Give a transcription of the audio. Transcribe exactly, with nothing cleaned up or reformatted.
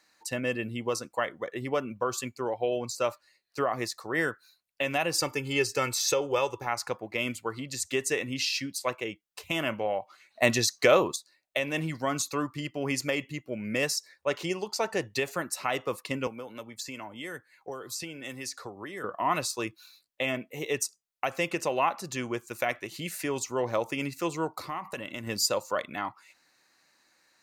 timid and he wasn't quite he wasn't bursting through a hole and stuff throughout his career. And that is something he has done so well the past couple games where he just gets it and he shoots like a cannonball and just goes. And then he runs through people. He's made people miss. Like, he looks like a different type of Kendall Milton that we've seen all year or seen in his career, honestly. And it's, I think it's a lot to do with the fact that he feels real healthy and he feels real confident in himself right now.